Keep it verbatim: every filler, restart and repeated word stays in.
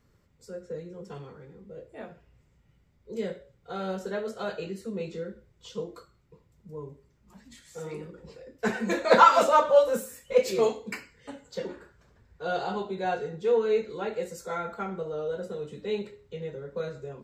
So like I said, he's on timeout right now, but yeah. Yeah. Uh, so that was uh eighty-two Major Choke. Whoa. Why did you say um, it? I was supposed to say choke. Choke. Uh, I hope you guys enjoyed. Like and subscribe, comment below. Let us know what you think. Any other requests, down